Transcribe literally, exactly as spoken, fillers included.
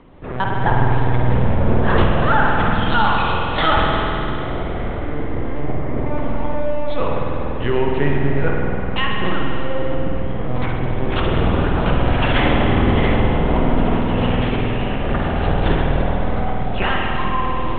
So, you okay to pick it up? Absolutely.